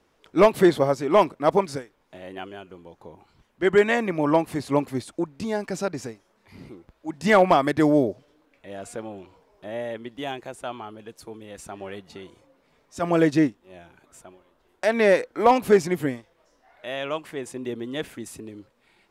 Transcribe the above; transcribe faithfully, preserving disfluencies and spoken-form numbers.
Long face for say long. Na pom say. Eh nyame adomboko. Bebre na ni mo long face long face. Odi ankasa de say. Odi an wo ma me de wo. Eh asemo. Eh me di ankasa ma me de to me Samuel J. Samuel J. Yeah, Samuel. Ene long face ni friend. Eh long face ndi me nya face nim.